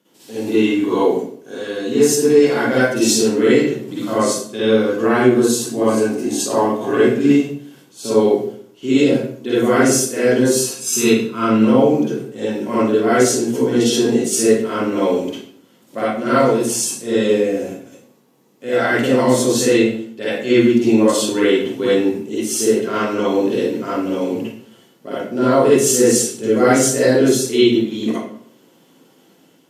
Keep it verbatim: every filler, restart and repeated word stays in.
And there you go. Uh, yesterday I got this in red because the drivers wasn't installed correctly. So here device status said unknown, and on device information it said unknown. But now it's, uh, I can also say that everything was red when it said unknown and unknown. But now it says device status A D B